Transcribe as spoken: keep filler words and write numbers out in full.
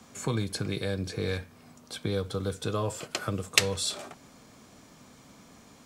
fully to the end here to be able to lift it off, and of course